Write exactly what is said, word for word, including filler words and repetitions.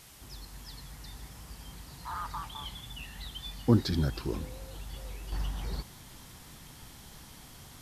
Und die Natur.